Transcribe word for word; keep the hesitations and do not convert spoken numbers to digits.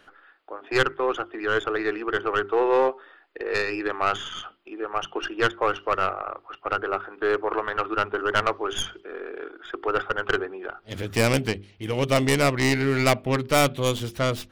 conciertos, actividades al aire libre sobre todo, eh, y demás y demás cosillas pues para pues para que la gente por lo menos durante el verano pues eh, se pueda estar entretenida. Efectivamente, y luego también abrir la puerta a todas estas